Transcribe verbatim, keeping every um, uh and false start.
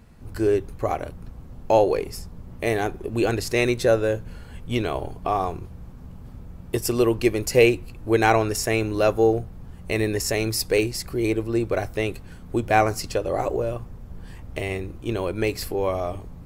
good product, always. And I, we understand each other, you know, um, it's a little give and take. We're not on the same level and in the same space creatively, but I think we balance each other out well. And, you know, it makes for uh,